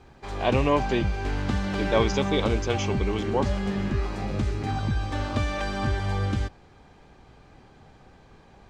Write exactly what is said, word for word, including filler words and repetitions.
I don't know if they, that was definitely unintentional, but it was more.